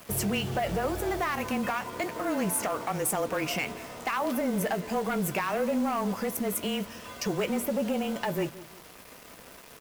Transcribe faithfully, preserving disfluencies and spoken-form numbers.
This week, but those in the Vatican got an early start on the celebration. Thousands of pilgrims gathered in Rome Christmas Eve to witness the beginning of the